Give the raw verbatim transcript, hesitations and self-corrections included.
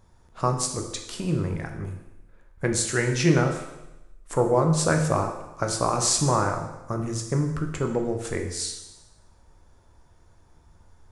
Hans looked keenly at me, and strange enough, for once I thought I saw a smile on his imperturbable face.